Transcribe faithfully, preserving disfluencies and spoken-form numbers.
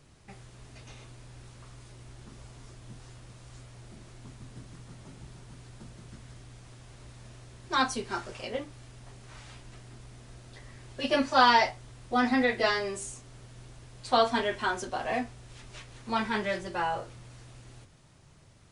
Not too complicated. We can plot one hundred guns, twelve hundred pounds of butter. one hundred is about